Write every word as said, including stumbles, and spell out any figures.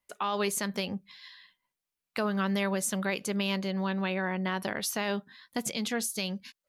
always something going on there with some great demand in one way or another. So that's interesting.